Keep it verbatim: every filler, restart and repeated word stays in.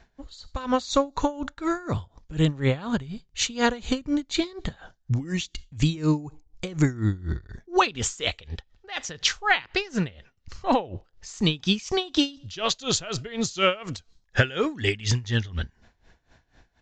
I'm a so-called girl, but in reality she had a hidden agenda. Worst V O ever. Wait a second. That's a trap, isn't it? Oh, sneaky, sneaky. Justice has been served. Hello, ladies and gentlemen.